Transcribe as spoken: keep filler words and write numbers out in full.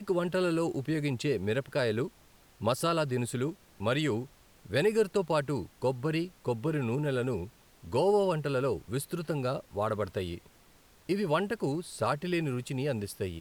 వంటలలో ఉపయోగించే మిరపకాయలు, మసాలా దినుసులు మరియు వెనిగర్తో పాటు కొబ్బరి, కొబ్బరి నూనెలను గోవా వంటలలో విస్తృతంగా వాడబడతాయి, ఇవి వంటకు సాటిలేని రుచిని అందిస్తాయి.